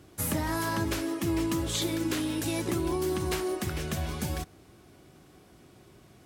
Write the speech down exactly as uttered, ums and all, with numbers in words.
Самый лучший в мире друг.